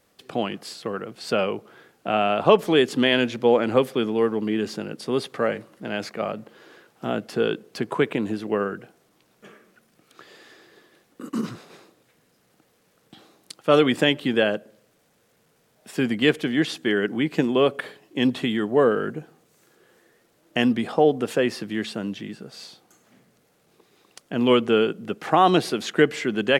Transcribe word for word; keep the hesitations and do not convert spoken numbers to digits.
points, sort of. So uh, hopefully it's manageable, and hopefully the Lord will meet us in it. So let's pray and ask God uh, to, to quicken his word. Father, we thank you that through the gift of your Spirit, we can look into your word and behold the face of your Son, Jesus. And Lord, the, the promise of Scripture, the